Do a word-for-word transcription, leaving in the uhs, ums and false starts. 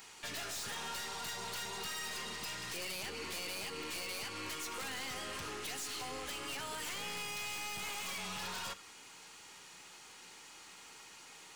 Giddy up, giddy up, giddy up, it's grand, just holding your hand.